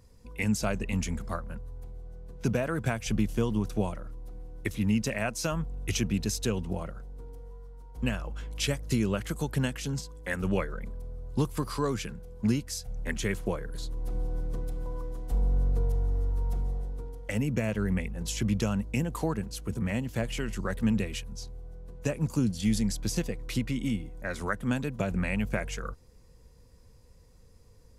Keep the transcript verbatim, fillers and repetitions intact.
inside the engine compartment. The battery pack should be filled with water. If you need to add some, it should be distilled water. Now, check the electrical connections and the wiring. Look for corrosion, leaks, and chafed wires. Any battery maintenance should be done in accordance with the manufacturer's recommendations. That includes using specific P P E as recommended by the manufacturer.